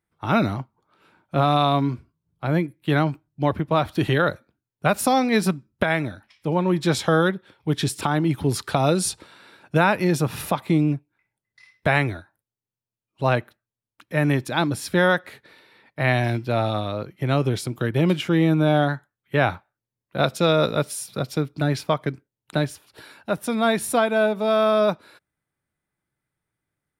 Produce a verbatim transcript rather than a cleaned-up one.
I don't know. Um, I think, you know, more people have to hear it. That song is a banger. The one we just heard, which is Time Equals Cuz, that is a fucking banger. Like, and it's atmospheric, and uh, you know, there's some great imagery in there. Yeah, that's a that's that's a nice fucking nice. That's a nice side of uh,